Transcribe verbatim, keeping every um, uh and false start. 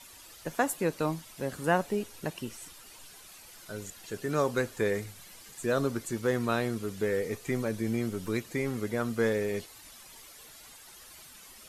תפסתי אותו והחזרתי לכיס. אז שתינו הרבה תה, ציירנו בצבעי מים ובעטים עדינים ובריטים וגם ב...